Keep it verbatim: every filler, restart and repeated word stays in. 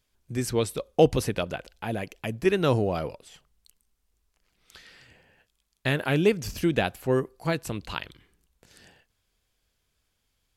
This was the opposite of that. I like I didn't know who I was. And I lived through that for quite some time.